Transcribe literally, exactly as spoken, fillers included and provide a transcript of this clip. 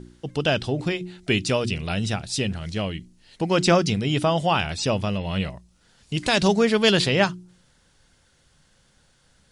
不戴头盔被交警拦下现场教育。不过交警的一番话呀，笑翻了网友。你戴头盔是为了谁呀？